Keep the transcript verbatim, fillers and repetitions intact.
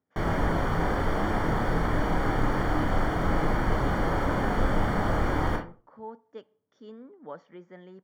Khotekin was recently